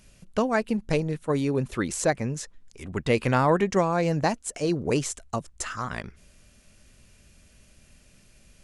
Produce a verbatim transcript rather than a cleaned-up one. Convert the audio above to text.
Though I can paint it for you in three seconds, it would take an hour to dry, and that's a waste of time.